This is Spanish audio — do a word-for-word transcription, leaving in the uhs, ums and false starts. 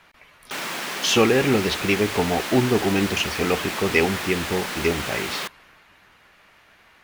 Soler lo describe como "un documento sociológico de un tiempo y de un país".